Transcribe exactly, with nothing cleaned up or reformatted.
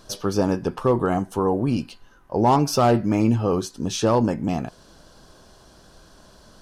presented the program for a week alongside main host Michelle McManus.